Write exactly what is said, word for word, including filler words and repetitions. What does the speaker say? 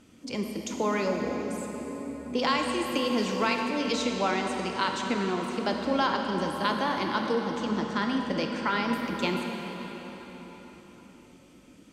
in sartorial walls. The I C C has rightfully issued warrants for the arch-criminals Hibatullah Akhundzada and Abdul Hakim Haqqani for their crimes against